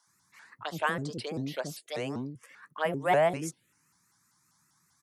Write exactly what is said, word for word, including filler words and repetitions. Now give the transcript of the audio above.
I found it interesting. I read